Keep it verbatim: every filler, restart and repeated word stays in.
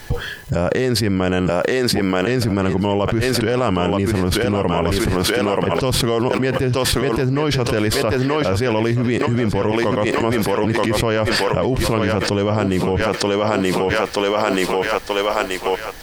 Ja ensimmäinen, ja ensimmäinen, ensimmäinen, kun me ollaan pystytty elämään niin sanotusti normaalisti. Tuossa kun miettii, että Neuchâtelissa siellä oli hyvin, hyvin porukka katsomassa niitä kisoja. Uppsalan kisat tuli vähän niin kuin, tuli vähän niin kuin, tuli vähän niin kuin, tuli vähän niin kuin,